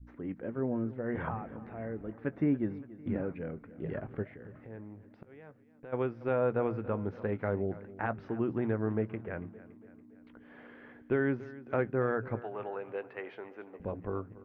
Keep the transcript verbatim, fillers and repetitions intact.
sleep. Everyone is very hot and tired. Like fatigue is yeah. no joke. Yeah. yeah, for sure. And so yeah, that was uh, that was a dumb mistake. I will absolutely never make again. There's uh, there are a couple little indentations in the bumper